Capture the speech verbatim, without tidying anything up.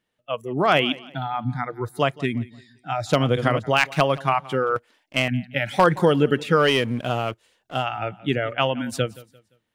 of the right, um, kind of reflecting uh, some of the kind of black helicopter and, and hardcore libertarian, uh, uh, you know, elements of